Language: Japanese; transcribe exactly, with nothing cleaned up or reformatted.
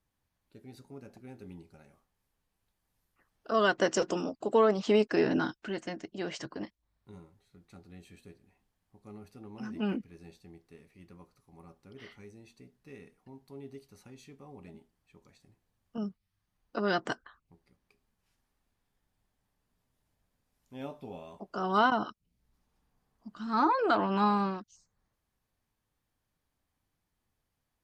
逆にそこまでやってくれないと見に行かないわ。わかった。ちょっともう心に響くようなプレゼント用意しとくね。うん、ちゃんと練習しといてね。他の人の前で一うん。回プレゼンしてみて、フィードバックとかもらった上で改善していって、本当にできた最終版を俺に紹介してね。うん。わかった。オッケーオッケー。ね、あとは、他は、他なんだろうな。